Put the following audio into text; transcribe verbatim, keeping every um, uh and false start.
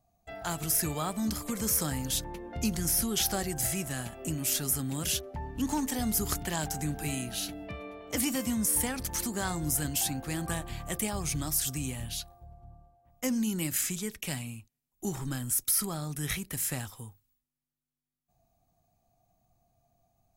Abre o seu álbum de recordações e na sua história de vida e nos seus amores encontramos o retrato de um país. A vida de um certo Portugal nos anos cinquenta até aos nossos dias. A Menina é Filha de Quem? O romance pessoal de Rita Ferro.